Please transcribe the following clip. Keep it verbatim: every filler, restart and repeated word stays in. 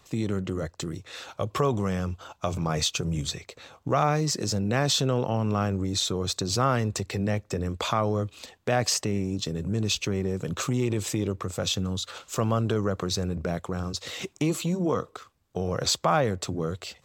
Theater Directory, a program of Maestra Music. Rise is a national online resource designed to connect and empower backstage and administrative and creative theater professionals from underrepresented backgrounds. If you work or aspire to work